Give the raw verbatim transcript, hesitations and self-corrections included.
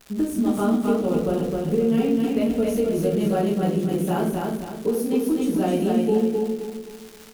دس مقام کے طور پر گرینائٹ کی تہہ پر سے گزرنے والے مالی کے ساتھ ساتھ اس نے کچھ زائرین کو